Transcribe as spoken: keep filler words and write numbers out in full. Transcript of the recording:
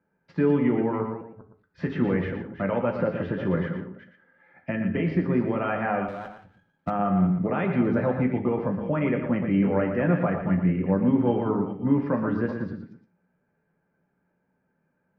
still your situation, right? All that stuff's your situation. And basically what I have, um, what I do is I help people go from point A to point B, or identify point B, or move over, move from resistance